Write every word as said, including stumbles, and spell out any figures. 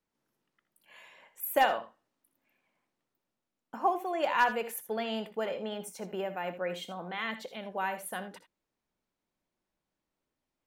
So, hopefully I've explained what it means to be a vibrational match and why sometimes